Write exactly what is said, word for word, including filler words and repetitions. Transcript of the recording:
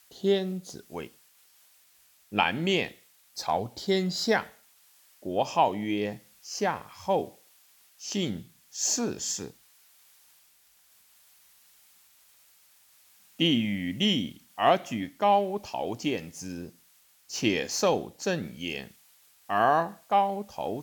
天子位，南面朝天象，国号曰夏后，姓氏氏。帝与立而举高陶见之，且受正焉，而高陶